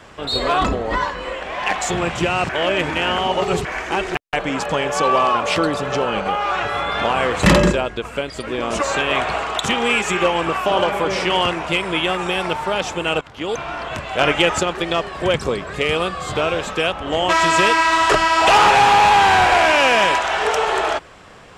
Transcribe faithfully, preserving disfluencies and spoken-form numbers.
Excellent job. Now, I'm happy he's playing so well, and I'm sure he's enjoying it. Myers comes out defensively on Singh. Too easy, though, in the follow for Sean King, the young man, the freshman out of Guild. Got to get something up quickly. Kalen, stutter step, launches it. Got it!